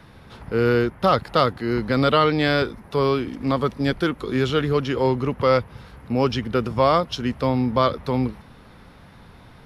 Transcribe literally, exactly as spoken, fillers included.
Tak, tak. Generalnie to nawet nie tylko, jeżeli chodzi o grupę Młodzik D dwa, czyli tą, tą